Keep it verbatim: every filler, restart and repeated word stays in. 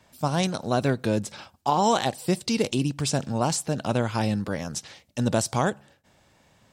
fine leather goods, all at fifty to eighty percent less than other high-end brands. And the best part?